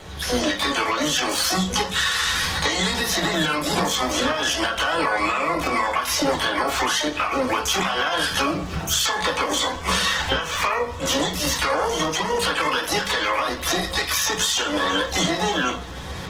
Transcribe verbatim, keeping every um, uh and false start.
qui était de religion sikh, et il est décédé lundi dans son village natal en Inde, mort accidentellement fauché par une voiture à l'âge de cent quatorze ans. La fin d'une existence dont tout le monde s'accorde à dire qu'elle aura été exceptionnelle. Il est né le